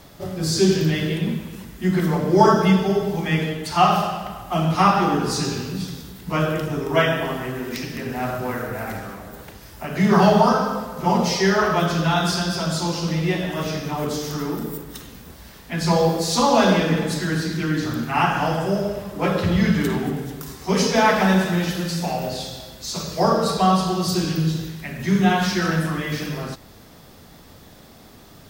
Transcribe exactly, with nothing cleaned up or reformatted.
decision-making. You can reward people who make tough, unpopular decisions, but if they're the right one, they really should get an attaboy or an attagirl. Uh, do your homework. Don't share a bunch of nonsense on social media unless you know it's true. And so, so many of the conspiracy theories are not helpful. What can you do? Push back on information that's false, support responsible decisions, and do not share information unless